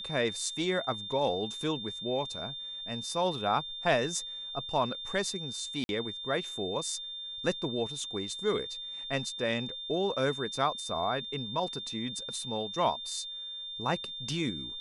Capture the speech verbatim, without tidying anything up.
concave sphere of gold filled with water, and soldered up, has, upon pressing the sphere with great force, let the water squeeze through it, and stand all over its outside in multitudes of small drops, like dew,